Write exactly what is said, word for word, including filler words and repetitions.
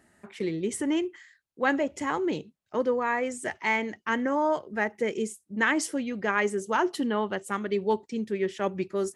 actually listening when they tell me otherwise. And I know that it's nice for you guys as well to know that somebody walked into your shop because